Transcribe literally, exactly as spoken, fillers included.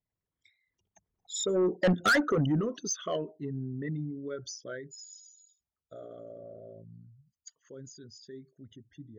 So an icon, you notice how in many websites, um, for instance, take Wikipedia,